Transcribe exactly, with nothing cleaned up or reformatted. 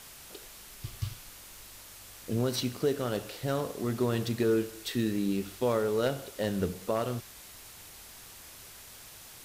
And once you click on account, we're going to go to the far left and the bottom